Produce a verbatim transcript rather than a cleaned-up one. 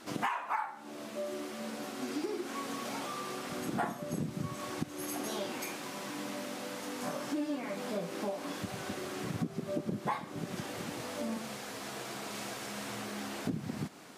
Here, good boy.